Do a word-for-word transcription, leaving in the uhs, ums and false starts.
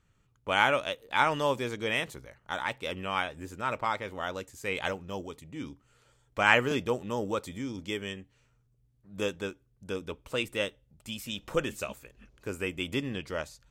But I don't I don't know if there's a good answer there. I, I you know I, this is not a podcast where I like to say I don't know what to do, but I really don't know what to do given the the the, the place that D C put itself in, because they, they didn't address